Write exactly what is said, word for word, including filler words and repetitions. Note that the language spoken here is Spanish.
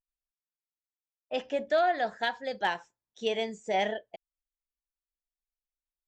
Es que todos los Hufflepuff quieren ser